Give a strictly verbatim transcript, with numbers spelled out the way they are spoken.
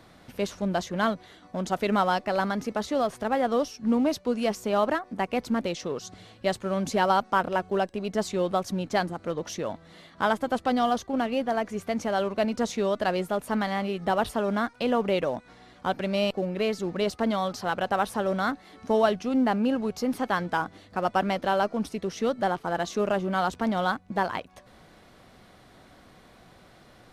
Manifest fundacional, on s'afirmava que l'emancipació dels treballadors només podia ser obra d'aquests mateixos i es pronunciava per la col·lectivització dels mitjans de producció. A l'estat espanyol es conegué de l'existència de l'organització a través del setmanari de Barcelona El Obrero. El primer Congrés Obrer Espanyol celebrat a Barcelona fou el juny de mil vuit-cents setanta, que va permetre la constitució de la Federació Regional Espanyola de l'A I T.